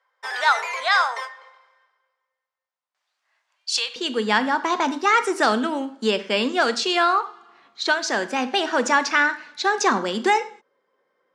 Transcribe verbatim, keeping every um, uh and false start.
哟哟！学屁股摇摇摆摆的鸭子走路也很有趣哦，双手在背后交叉，双脚微蹲。